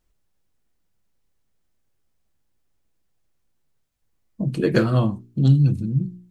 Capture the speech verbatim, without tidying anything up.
Oh, que legal. Uhum.